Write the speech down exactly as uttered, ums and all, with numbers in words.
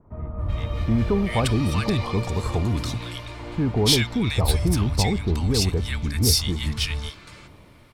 与中华人民共和国同名，是国内最早经营保险业务的企业之一。